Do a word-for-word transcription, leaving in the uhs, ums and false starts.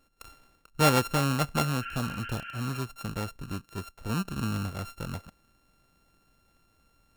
Ja, was können wir noch machen? Wir schauen unter Ansicht zum Beispiel das Grundlinienraster noch